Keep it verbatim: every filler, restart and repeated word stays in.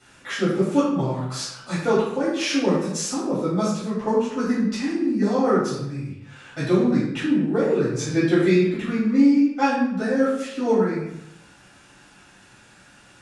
Of the footmarks, I felt quite sure that some of them must have approached within ten yards of me, and only two railings had intervened between me and their fury.